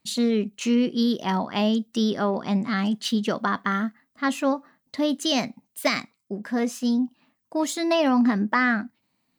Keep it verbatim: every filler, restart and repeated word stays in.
是 G E L A D O N I 七九八八，他说推荐赞五颗星，故事内容很棒，